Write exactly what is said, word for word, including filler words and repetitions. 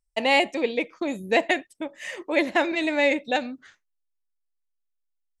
والكويزات والهم اللي ما يتلم.